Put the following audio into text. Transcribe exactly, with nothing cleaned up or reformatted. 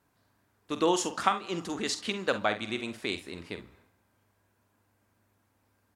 to those who come into his kingdom by believing faith in him.